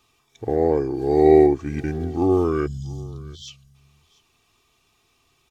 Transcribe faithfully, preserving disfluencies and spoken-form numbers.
I love eating brains.